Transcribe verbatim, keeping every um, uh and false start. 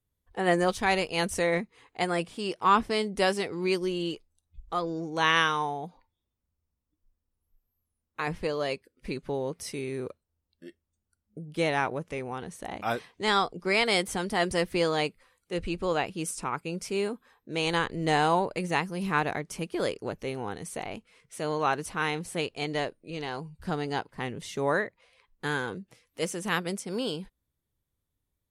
And then they'll try to answer. And, like, he often doesn't really allow, I feel like, people to get out what they want to say. I, now, granted, sometimes I feel like the people that he's talking to may not know exactly how to articulate what they want to say. So a lot of times they end up, you know, coming up kind of short. Um, this has happened to me.